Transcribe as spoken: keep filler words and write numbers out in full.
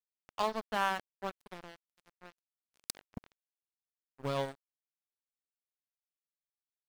all of that work together? Well,